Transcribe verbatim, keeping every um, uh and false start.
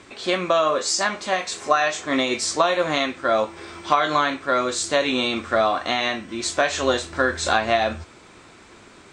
Akimbo, Semtex, Flash Grenade, Sleight of Hand Pro, Hardline Pro, Steady Aim Pro, and the specialist perks I have